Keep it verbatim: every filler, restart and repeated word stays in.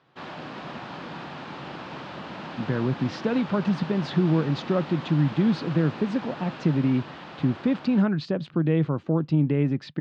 Bear with me. Study participants who were instructed to reduce their physical activity to fifteen hundred steps per day for fourteen days experienced